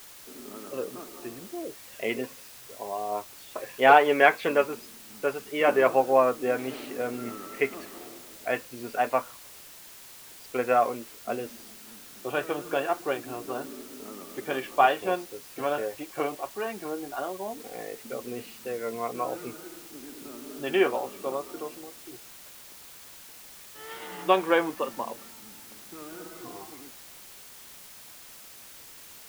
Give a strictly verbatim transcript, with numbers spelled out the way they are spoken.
Ey, das... Oh. Ja, ihr merkt schon, das ist, das ist eher der Horror, der mich ähm, kriegt, als dieses einfach Splitter und alles. Wahrscheinlich können wir uns gar nicht upgraden, kann das sein? Wir können nicht speichern. Das, das können, wir das, können wir uns upgraden? Können wir in den anderen Raum? Nee, ich glaube nicht. Der Gang war immer offen. Nee, nee, der war offen. Da war es doch schon mal zu. Dann graben wir uns da erstmal ab.